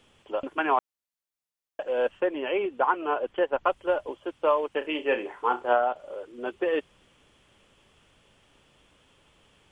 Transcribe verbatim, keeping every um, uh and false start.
ثمانية وعشرين ثاني عيد عندنا ثلاثة قتلى وستة وثلاثين جريح، معناتها نتائج